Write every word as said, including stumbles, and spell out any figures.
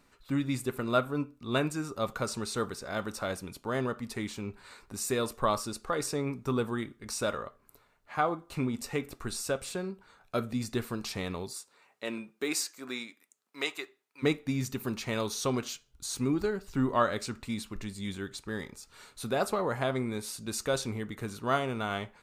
through these different lever- lenses of customer service, advertisements, brand reputation, the sales process, pricing, delivery, et cetera. How can we take the perception of these different channels and basically make it make these different channels so much smoother through our expertise, which is user experience? So that's why we're having this discussion here, because Ryan and I